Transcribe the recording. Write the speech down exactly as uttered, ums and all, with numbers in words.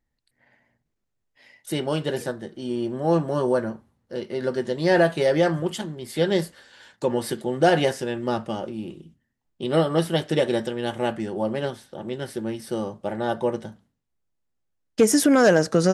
Sí, muy interesante y muy, muy bueno. Eh, eh, lo que tenía era que había muchas misiones como secundarias en el mapa y, y no, no es una historia que la terminas rápido, o al menos a mí no se me hizo para nada corta. Que esa es una de las cosas